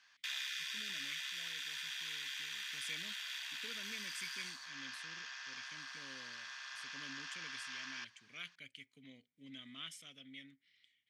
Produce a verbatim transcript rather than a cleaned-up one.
Es como una mezcla de cosas que, que, que hacemos. Pero también existen en el sur, por ejemplo, se come mucho lo que se llama la churrasca, que es como una masa también